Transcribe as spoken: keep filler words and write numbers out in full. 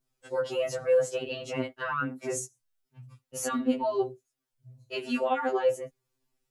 working as a real estate agent, um, because some people, if you are a licensed